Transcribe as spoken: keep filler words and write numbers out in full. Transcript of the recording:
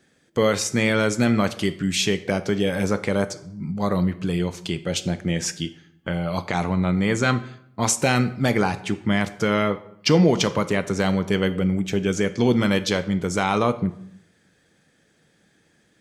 Perthnél ez nem nagy képűség, tehát ugye ez a keret baromi playoff képesnek néz ki, akárhonnan nézem. Aztán meglátjuk, mert csomó csapat járt az elmúlt években úgy, hogy azért load managert, mint az állat,